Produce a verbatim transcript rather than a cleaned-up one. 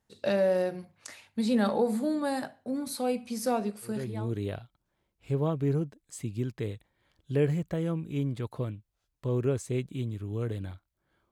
ah, imagina, houve uma, um só episódio que foi ᱯᱟᱹᱣᱨᱟᱹ ᱧᱩ real. ᱨᱮᱭᱟᱜ ᱦᱮᱣᱟ ᱵᱤᱨᱩᱫᱽ ᱥᱤᱜᱤᱞ ᱛᱮ ᱞᱟᱹᱲᱦᱟᱹᱭ ᱛᱟᱭᱚᱢ ᱤᱧ ᱡᱚᱠᱷᱚᱱ ᱯᱟᱹᱣᱨᱟᱹ ᱥᱮᱡ ᱤᱧ ᱨᱩᱣᱟᱹᱲ ᱮᱱᱟ